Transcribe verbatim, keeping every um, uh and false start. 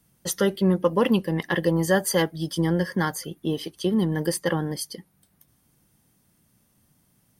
стойкими поборниками Организации Объединенных Наций и эффективной многосторонности.